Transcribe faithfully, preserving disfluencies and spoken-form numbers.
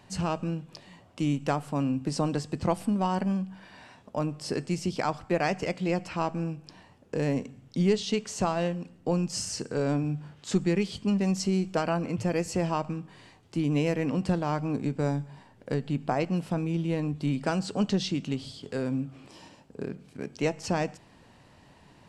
haben, die davon besonders betroffen waren und die sich auch bereit erklärt haben, ihr Schicksal uns ähm, zu berichten, wenn Sie daran Interesse haben. Die näheren Unterlagen über äh, die beiden Familien, die ganz unterschiedlich ähm, äh, derzeit